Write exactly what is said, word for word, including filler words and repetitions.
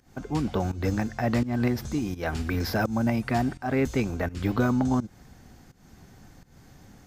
Untung dengan adanya Lesti yang bisa menaikkan rating dan juga mengontrol